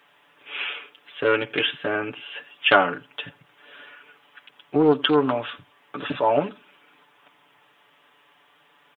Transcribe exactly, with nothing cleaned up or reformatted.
seventy percent charged. We will turn off the phone.